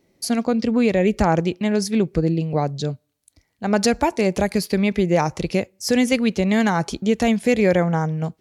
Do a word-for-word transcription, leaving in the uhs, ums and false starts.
possono contribuire a ritardi nello sviluppo del linguaggio. La maggior parte delle tracheostomie pediatriche sono eseguite in neonati di età inferiore a un anno